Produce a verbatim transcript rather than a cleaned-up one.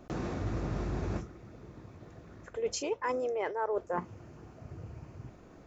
включи аниме наруто